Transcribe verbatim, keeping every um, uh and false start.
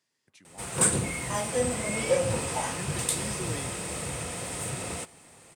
what you want. You could easily